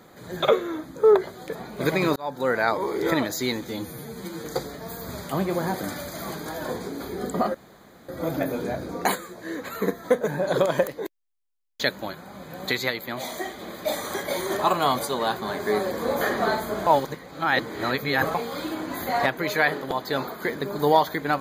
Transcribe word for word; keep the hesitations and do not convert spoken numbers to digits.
Good thing it was all blurred out. Oh, yeah. You couldn't even see anything. I don't get what happened. Checkpoint. J C, how you feeling? I don't know, I'm still laughing like crazy. Oh, alright. You know, if you, yeah, I'm pretty sure I hit the wall too. I'm, the, the wall's creeping up.